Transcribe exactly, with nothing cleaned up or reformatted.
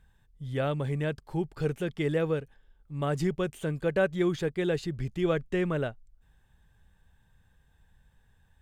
या महिन्यात खूप खर्च केल्यावर माझी पत संकटात येऊ शकेल अशी भीती वाटतेय मला.